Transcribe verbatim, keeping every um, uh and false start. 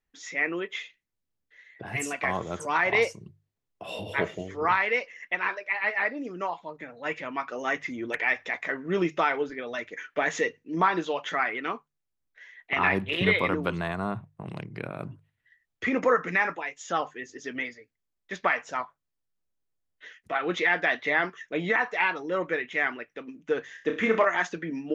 sandwich. That's, and like oh, I fried awesome. it. Oh. I fried it, and I like I I didn't even know if I was gonna like it. I'm not gonna lie to you. Like I I really thought I wasn't gonna like it, but I said might as well try it, you know. And I, I ate peanut it, butter and banana. Was, oh my god. Peanut butter banana by itself is is amazing, just by itself. But once you add that jam, like you have to add a little bit of jam. Like the the the peanut butter has to be more.